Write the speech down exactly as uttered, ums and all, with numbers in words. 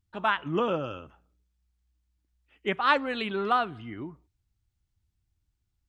about love. If I really love you,